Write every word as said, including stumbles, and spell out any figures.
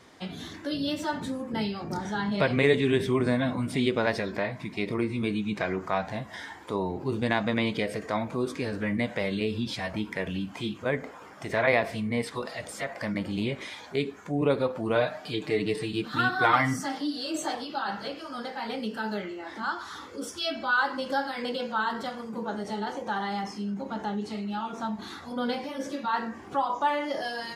तो ये सब झूठ नहीं होगा जाहिर। पर मेरे जो रिसोर्स हैं ना उनसे ये पता चलता है, क्योंकि थोड़ी सी मेरी भी ताल्लुकात हैं, तो उस बिना पे मैं ये कह सकता हूँ कि उसके हस्बैंड ने पहले ही शादी कर ली थी। बट सितारा यासीन ने इसको एक्सेप्ट करने के लिए एक पूरा का पूरा एक तरीके से ये हाँ, प्लान हाँ, सही ये सही बात है कि उन्होंने पहले निकाह कर लिया था। उसके बाद निकाह करने के बाद जब उनको पता चला, सितारा यासीन को पता भी चल गया और सब, उन्होंने फिर उसके बाद प्रॉपर